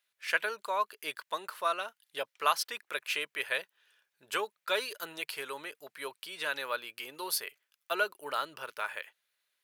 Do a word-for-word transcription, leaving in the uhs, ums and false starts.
Shuttlecock एक पंख वाला या प्लास्टिक प्रक्षेप्य है जो कई अन्य खेलों में उपयोग की जाने वाली गेंदों से अलग उड़ान भरता है।